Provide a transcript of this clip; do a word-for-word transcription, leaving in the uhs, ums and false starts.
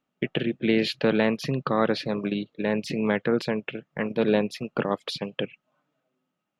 It replaced the Lansing Car Assembly, Lansing Metal Center and the Lansing Craft Center.